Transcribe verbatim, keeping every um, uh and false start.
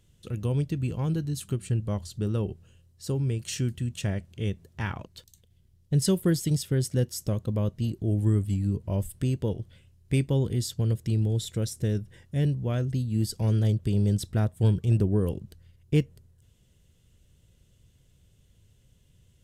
are going to be on the description box below, so make sure to check it out. And so first things first, let's talk about the overview of PayPal. PayPal is one of the most trusted and widely used online payments platform in the world. It